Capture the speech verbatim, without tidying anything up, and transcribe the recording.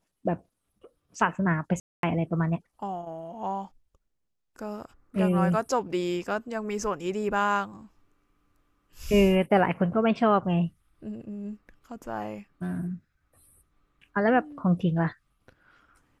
แบบศาสนาไปใส่อะไรประมาณเนี้ยอ๋อก็เออย่างน้อยก็อจบดีก็ยังมีส่วนที่ดีบ้างเออแต่หลายคนก็ไม่ชอบไงอืมอืมเข้าใจอ่าเอาแล้วแบบของทิ้งล่ะ